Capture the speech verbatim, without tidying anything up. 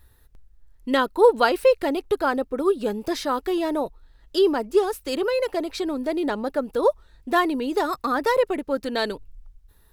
నాకు wi fi connect కానప్పుడు ఎంత షాకయ్యానో. ఈ మధ్య స్థిరమైన కనెక్షన్ ఉందని నమ్మకంతో దాని మీద ఆధారపడిపోతున్నాను.